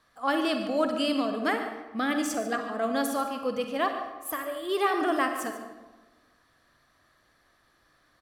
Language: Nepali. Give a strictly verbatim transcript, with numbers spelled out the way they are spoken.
अहिले बोर्ड गेमहरूमा मानिसहरूलाई हराउन सकेको देखेर साह्रै राम्रो लाग्छ।